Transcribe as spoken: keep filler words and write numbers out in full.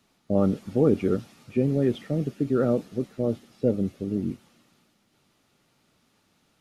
On "Voyager", Janeway is trying to figure out what caused Seven to leave.